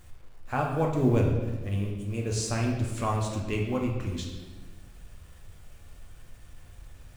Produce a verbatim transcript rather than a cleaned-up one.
Have what you will. And he, he made a sign to France to take what he pleased.